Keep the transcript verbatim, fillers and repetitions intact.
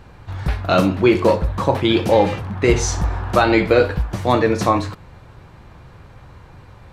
Um, we've got a copy of this brand new book, Finding the Time to